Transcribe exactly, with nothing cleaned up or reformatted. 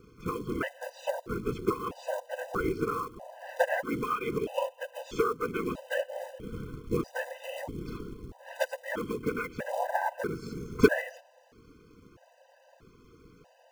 So to make the serpent this bronze serpent and raise it up, and everybody who looked at the serpent that was bitten was then healed. That's a beautiful connection to what happens today.